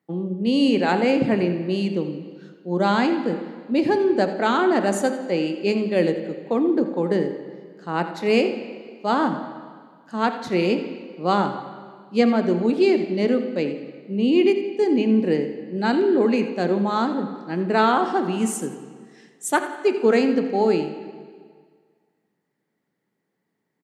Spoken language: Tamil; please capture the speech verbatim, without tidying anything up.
நீர் அலைகளின் மீதும் உராய்ந்து மிகுந்த பிராண ரசத்தை எங்களுக்கு கொண்டு கொடு. காற்றே வா, காற்றே வா, எமது உயிர் நெருப்பை நீடித்து நின்று நல்லொளி தருமாறு நன்றாக வீசு. சக்தி குறைந்து போய்